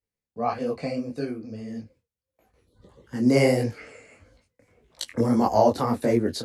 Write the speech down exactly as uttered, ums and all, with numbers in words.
Rahel came through, man. And then one of my all-time favorites